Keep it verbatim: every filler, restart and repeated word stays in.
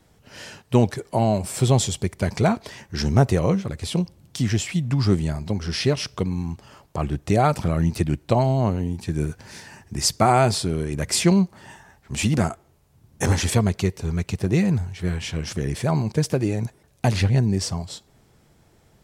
Donc, en faisant ce spectacle-là, je m'interroge sur la question qui je suis, d'où je viens. Donc, je cherche, comme on parle de théâtre, alors l'unité de temps, l'unité de, d'espace et d'action. Je me suis dit, ben, eh ben, je vais faire ma quête, ma quête A D N. Je vais, je vais aller faire mon test A D N. Algérien de naissance.